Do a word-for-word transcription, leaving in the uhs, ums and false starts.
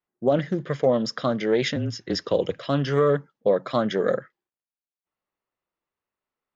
One who performs conjurations is called a conjurer or conjurer.